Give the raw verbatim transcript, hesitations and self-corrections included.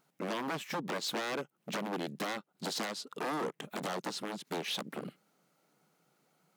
لانگس چھُ برٛٮ۪سوار جنؤری دہ زٕ ساس ٲٹھ عدالتس منٛز پیش سپدُن